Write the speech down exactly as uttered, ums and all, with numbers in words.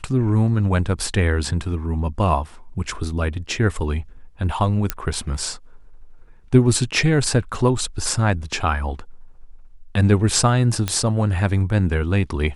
the room and went upstairs into the room above, which was lighted cheerfully and hung with Christmas. There was a chair set close beside the child, and there were signs of someone having been there lately.